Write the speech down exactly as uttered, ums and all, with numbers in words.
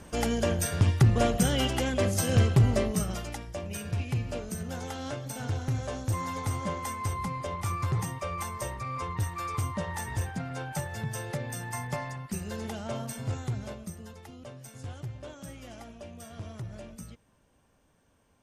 bagaikan sebuah mimpi belaka. Keramahan tutur sapa yang manja.